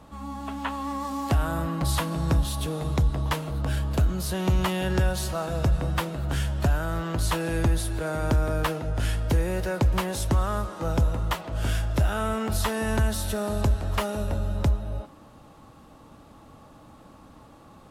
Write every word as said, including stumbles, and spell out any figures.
Танцы на стеклах, танцы не для слабых, танцы без правил, ты так не смогла. Танцы на стеклах.